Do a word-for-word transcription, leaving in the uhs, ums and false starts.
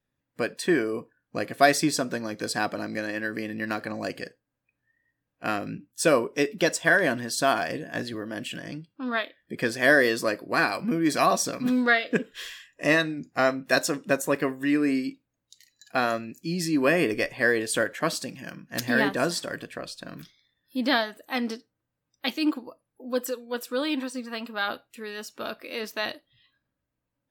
But two, like if I see something like this happen, I'm going to intervene and you're not going to like it. Um, so it gets Harry on his side, as you were mentioning. Right. Because Harry is like, wow, Moody's awesome. Right. And um, that's a that's like a really um, easy way to get Harry to start trusting him. And Harry yes. does start to trust him. He does. And I think what's what's really interesting to think about through this book is that